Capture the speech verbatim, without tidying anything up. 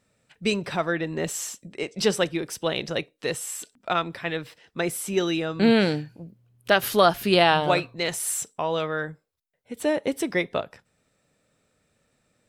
being covered in this, it, just like you explained, like this um, kind of mycelium, mm, that fluff, yeah, whiteness all over. It's a it's a great book.